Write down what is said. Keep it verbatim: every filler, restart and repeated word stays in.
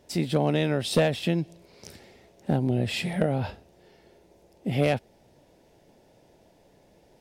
Message on intercession. I'm going to share a half